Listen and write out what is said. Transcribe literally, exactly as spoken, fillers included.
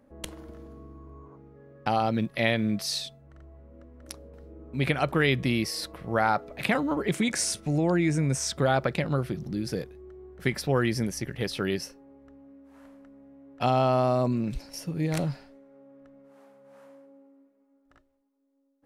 Um, and, and we can upgrade the scrap. I can't remember if we explore using the scrap. I can't remember if we lose it. If we explore using the secret histories. Um, so yeah.